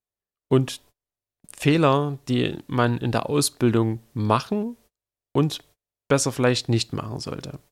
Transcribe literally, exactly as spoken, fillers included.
Und Fehler, die man in der Ausbildung machen und besser vielleicht nicht machen sollte.